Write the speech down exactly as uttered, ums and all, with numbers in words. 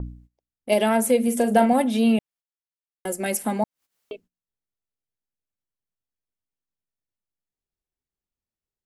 Eram as revistas da modinha, as mais famosas.